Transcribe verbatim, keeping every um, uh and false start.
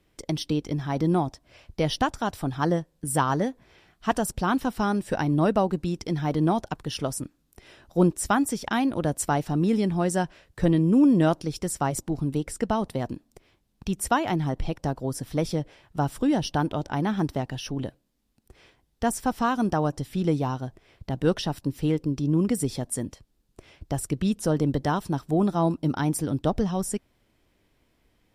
entsteht in Heide Nord. Der Stadtrat von Halle, Saale, hat das Planverfahren für ein Neubaugebiet in Heide Nord abgeschlossen. Rund zwanzig Ein- oder Zweifamilienhäuser können nun nördlich des Weißbuchenwegs gebaut werden. Die zweieinhalb Hektar große Fläche war früher Standort einer Handwerkerschule. Das Verfahren dauerte viele Jahre, da Bürgschaften fehlten, die nun gesichert sind. Das Gebiet soll dem Bedarf nach Wohnraum im Einzel- und Doppelhaus